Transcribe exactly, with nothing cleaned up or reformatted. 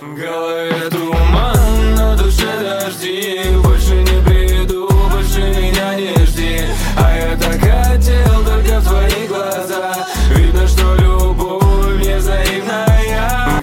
В голове туман, на душе дожди. Больше не приду, больше меня не жди. А я так хотел только в твои глаза. Видно, что любовь